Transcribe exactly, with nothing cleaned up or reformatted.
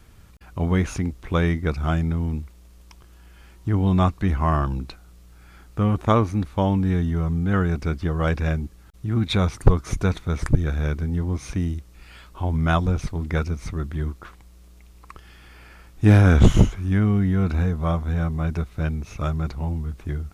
a wasting plague at high noon. You will not be harmed. Though a thousand fall near you, a myriad at your right hand, you just look steadfastly ahead, and you will see how malice will get its rebuke. Yes, you, Yud Hey Vav Hey, are my defense. I'm at home with you.